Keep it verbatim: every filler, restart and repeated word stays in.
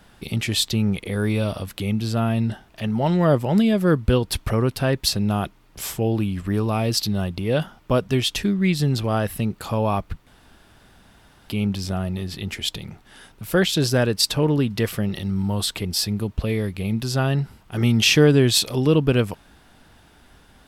interesting area of game design, and one where I've only ever built prototypes and not fully realized an idea. But there's two reasons why I think co-op game design is interesting. The first is that it's totally different in most cases single player game design. I mean, sure, there's a little bit of